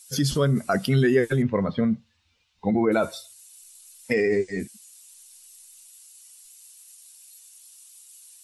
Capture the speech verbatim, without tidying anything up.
hizo en a quién le llega la información con Google Ads. Eh,